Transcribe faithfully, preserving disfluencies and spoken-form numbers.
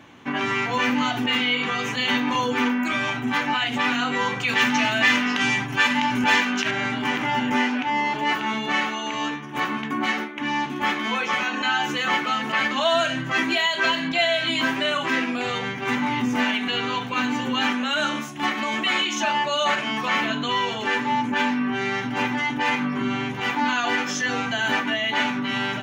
O mapeiro levou o cru, mais bravo que o tchan. Hoje nasceu o plantador e é daquele meu irmão que sai dando com as suas mãos no bicho corcoviador. Ao chão da velha